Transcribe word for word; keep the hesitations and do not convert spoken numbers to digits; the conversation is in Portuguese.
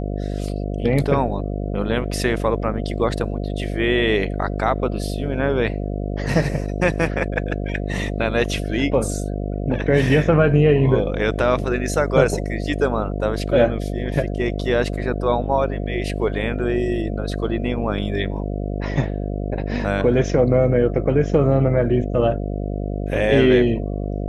Então, Sempre. mano, eu lembro que você falou pra mim que gosta muito de ver a capa do filme, né, velho? Na Netflix. Pô, não perdi essa mania ainda. Pô, eu tava fazendo isso agora, você acredita, mano? Tava escolhendo o É. filme, fiquei aqui, acho que já tô há uma hora e meia escolhendo e não escolhi nenhum ainda, irmão. É, Colecionando aí, eu tô colecionando a minha lista lá. é, E velho.